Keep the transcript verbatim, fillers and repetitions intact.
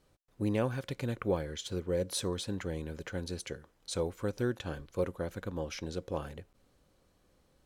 We now have to connect wires to the red source and drain of the transistor, so for a third time, photographic emulsion is applied.